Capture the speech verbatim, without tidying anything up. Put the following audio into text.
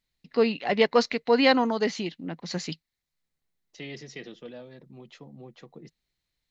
Y había cosas que podían o no decir, una cosa así. Sí, sí, sí, eso suele haber mucho, mucho.